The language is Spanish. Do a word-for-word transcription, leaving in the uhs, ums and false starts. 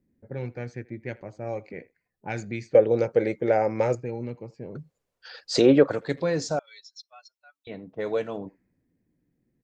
Preguntar si a ti te ha pasado que has visto alguna película más de una ocasión. Sí, yo creo que, pues, a veces pasa también que, bueno,